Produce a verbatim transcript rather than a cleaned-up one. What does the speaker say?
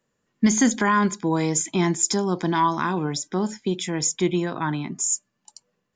Missus Brown's Boys and Still Open All Hours both feature a studio audience.